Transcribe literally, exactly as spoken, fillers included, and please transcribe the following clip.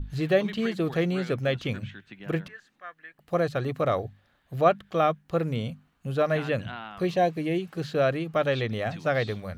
जिदाइनथि जौथाइनि जोबनायथिं British public फरायसालिफोराव ward क्लाबफोरनि नुजानायजों फैसा गैयै गोसोआरि बादायलायनाया जागायदोंमोन।